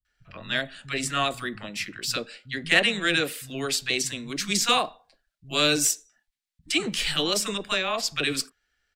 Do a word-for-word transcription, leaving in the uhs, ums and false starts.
up on there, but he's not a three-point shooter. So you're getting rid of floor spacing, which we saw was didn't kill us in the playoffs, but it was